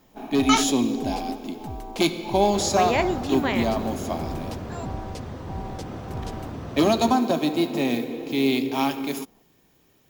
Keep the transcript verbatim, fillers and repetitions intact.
per i soldati. Che cosa dobbiamo fare? È una domanda, vedete, che ha a che fare